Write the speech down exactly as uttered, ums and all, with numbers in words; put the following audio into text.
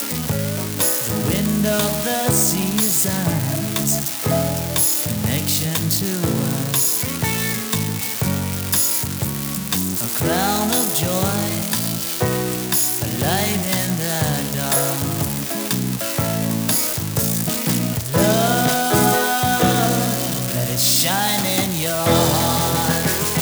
the wind of the seasons, connection to us, a crown of joy, a light in the dark. Love, let it shine in your heart.